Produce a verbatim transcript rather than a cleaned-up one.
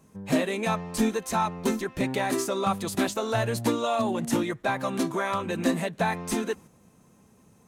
Heading up to the top with your pickaxe aloft, you'll smash the letters below until you're back on the ground, and then head back to the